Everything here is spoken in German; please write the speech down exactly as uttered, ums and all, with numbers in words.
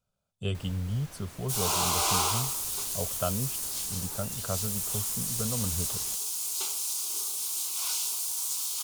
Er ging nie zur Vorsorgeuntersuchung, auch dann nicht, wenn die Krankenkasse die Kosten übernommen hätte.